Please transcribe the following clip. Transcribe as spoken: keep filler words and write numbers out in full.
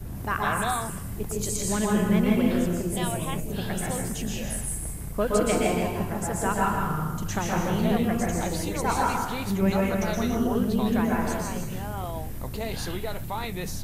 Fast. It's just, just one of the many ways you can now it has to be close to this. Quote today at progressive dot com to try the main no price tours yourself. Enjoy over twenty drivers. I know. Okay, so we got to find this